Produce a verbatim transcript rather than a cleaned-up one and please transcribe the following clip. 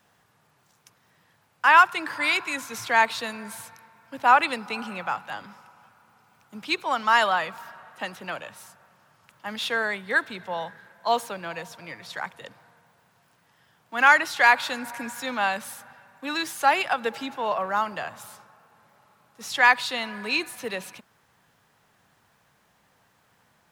I often create these distractions without even thinking about them. And people in my life tend to notice. I'm sure your people also notice when you're distracted. When our distractions consume us, we lose sight of the people around us. Distraction leads to disconnection.